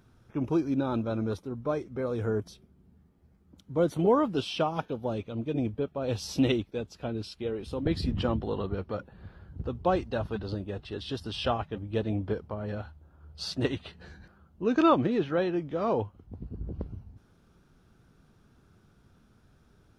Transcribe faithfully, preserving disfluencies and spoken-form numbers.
completely non-venomous. Their bite barely hurts. But it's more of the shock of like, I'm getting bit by a snake that's kind of scary. So it makes you jump a little bit, but the bite definitely doesn't get you. It's just the shock of getting bit by a snake. Look at him, he is ready to go.